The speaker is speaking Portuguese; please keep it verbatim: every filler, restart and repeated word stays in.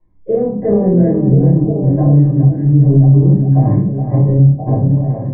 Eu estou lembrando de um que talvez já pediram duas partes adequadas.